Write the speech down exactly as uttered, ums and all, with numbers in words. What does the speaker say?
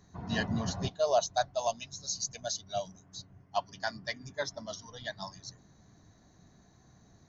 Diagnostica l'estat d'elements de sistemes hidràulics, aplicant tècniques de mesura i anàlisi.